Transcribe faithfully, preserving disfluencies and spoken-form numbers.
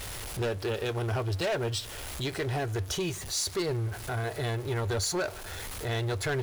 that uh, when the hub is damaged, you can have the teeth spin uh, and you know they'll slip, and you'll turn